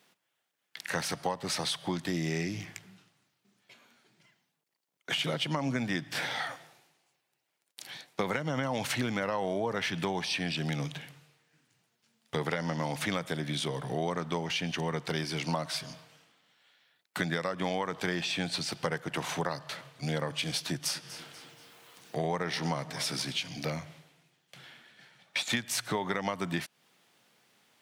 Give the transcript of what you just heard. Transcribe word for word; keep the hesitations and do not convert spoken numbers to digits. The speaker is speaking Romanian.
ca să poată să asculte ei. Și la ce m-am gândit? Pe vremea mea un film era o oră și douăzeci și cinci de minute. Pe vremea mea un film la televizor, o oră douăzeci și cinci, o oră treizeci maxim. Când era de o oră treizeci și cinci, se părea că te-o furat, nu erau cinstiți. O oră jumate, să zicem, da? Știți că o grămadă de